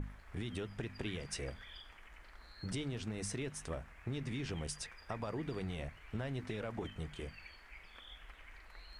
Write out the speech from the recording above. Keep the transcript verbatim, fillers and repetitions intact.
ведет предприятие. Денежные средства, недвижимость, оборудование, нанятые работники.